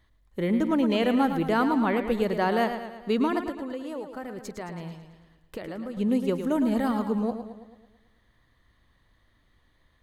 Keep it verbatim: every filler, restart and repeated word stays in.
ரெண்டு மணி நேரமா விடாம மழை பெய்யறதால விமானத்துக்குள்ளேயே உட்கார வச்சுட்டானே. கிளம்ப இன்னும் எவ்வளவு நேரம் ஆகுமோ?